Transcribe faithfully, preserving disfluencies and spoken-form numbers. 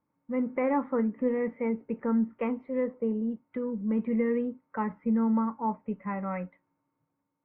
When parafollicular cells become cancerous they lead to medullary carcinoma of the thyroid.